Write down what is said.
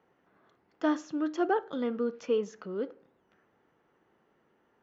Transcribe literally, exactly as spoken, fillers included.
Does Murtabak Lembu taste good?